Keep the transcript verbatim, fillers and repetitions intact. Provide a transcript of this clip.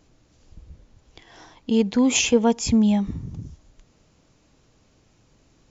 идущий во тьме